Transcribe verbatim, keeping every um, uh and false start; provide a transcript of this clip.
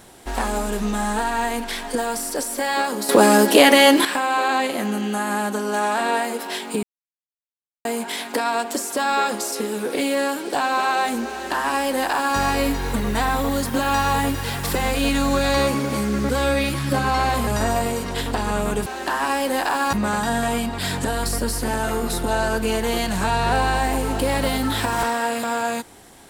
Out of mind, lost ourselves while getting high in another life. I got the stars to realign, eye to eye when I was blind, fade away in blurry light. Out of eye to eye, mind, lost ourselves while getting high, getting high.